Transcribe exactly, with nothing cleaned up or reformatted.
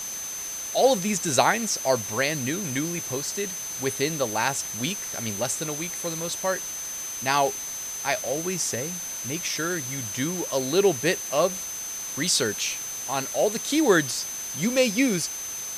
All of these designs are brand new, newly posted within the last week. I mean, less than a week for the most part. Now, I always say, make sure you do a little bit of research on all the keywords you may use